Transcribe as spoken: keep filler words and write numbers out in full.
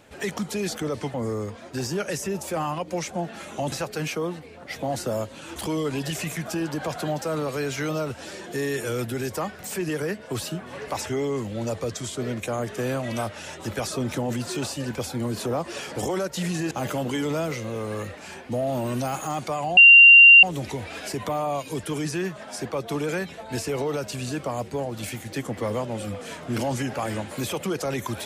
Écoutez ce que la pop euh, désire, essayer de faire un rapprochement entre certaines choses. Je pense à entre les difficultés départementales, régionales et euh, de l'État, fédérées aussi, parce que on n'a pas tous le même caractère, on a des personnes qui ont envie de ceci, des personnes qui ont envie de cela. Relativiser un cambriolage, euh, bon, on a un par an. Donc c'est pas autorisé, c'est pas toléré, mais c'est relativisé par rapport aux difficultés qu'on peut avoir dans une, une grande ville par exemple. Mais surtout être à l'écoute.